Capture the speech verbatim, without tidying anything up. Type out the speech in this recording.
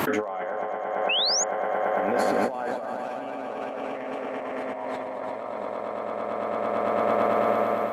dryer, and this supplies our